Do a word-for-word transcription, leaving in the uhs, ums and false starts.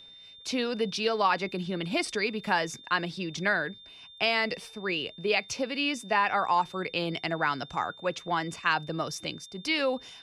Two, the geologic and human history, because I'm a huge nerd. And three, the activities that are offered in and around the park, which ones have the most things to do,